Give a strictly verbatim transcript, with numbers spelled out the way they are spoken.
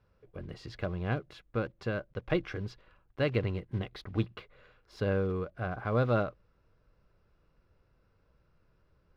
when this is coming out, but uh, the patrons, they're getting it next week. So, uh, however